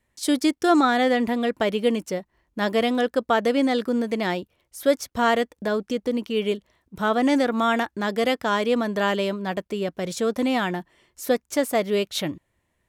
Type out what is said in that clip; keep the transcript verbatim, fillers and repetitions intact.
ശുചിത്വ മാനദണ്ഡങ്ങൾ പരിഗണിച്ച് നഗരങ്ങൾക്ക് പദവി നൽകുന്നതിനായി സ്വച്ഛ് ഭാരത് ദൗത്യത്തിനു കീഴിൽ ഭവനനിർമ്മാണ നഗര കാര്യ മന്ത്രാലയം നടത്തിയ പരിശോധനയാണ് സ്വച്ഛ സർവേക്ഷൺ.